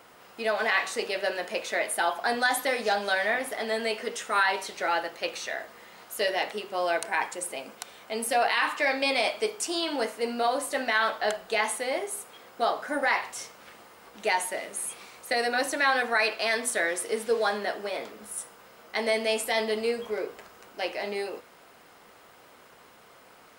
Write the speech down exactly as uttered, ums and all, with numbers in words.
You don't want to actually give them the picture itself unless they're young learners, and then they could try to draw the picture so that people are practicing. And so after a minute, the team with the most amount of guesses, well, correct guesses, so the most amount of right answers is the one that wins. And then they send a new group, like a new